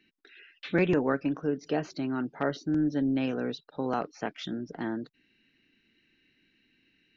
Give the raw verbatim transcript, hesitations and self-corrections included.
Radio work includes guesting on Parsons and Naylor's Pull Out sections and